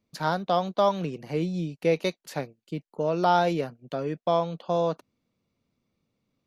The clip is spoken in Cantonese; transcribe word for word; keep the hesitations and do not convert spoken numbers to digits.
產黨當年起義嘅激情，結果拉人隊幫拖